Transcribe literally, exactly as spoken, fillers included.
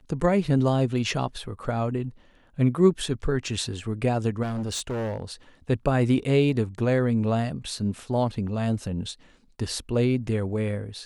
The bright and lively shops were crowded, and groups of purchasers were gathered round the stalls that by the aid of glaring lamps and flaunting lanterns displayed their wares.